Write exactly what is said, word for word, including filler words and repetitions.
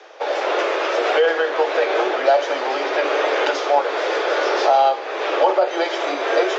Very, very cool thing. We actually released it this morning. Um, what about you H V